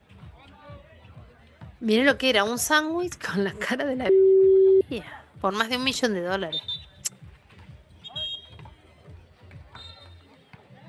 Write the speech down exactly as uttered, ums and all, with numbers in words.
Mirá lo que era, un sándwich con la cara de la... por más de un millón de dólares.